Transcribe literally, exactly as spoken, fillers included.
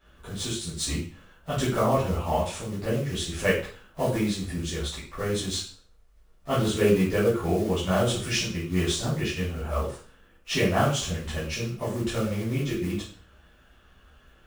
consistency, and to guard her heart from the dangerous effect of these enthusiastic praises. And as Lady Delacour was now sufficiently re-established in her health, she announced her intention of returning immediately to